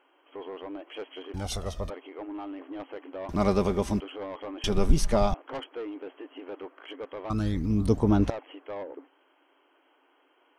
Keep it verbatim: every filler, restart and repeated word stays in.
złożony przez nasze gospodarki komunalnej wniosek do Narodowego Funduszu Ochrony Środowiska. Koszty inwestycji według przygotowanej dokumentacji to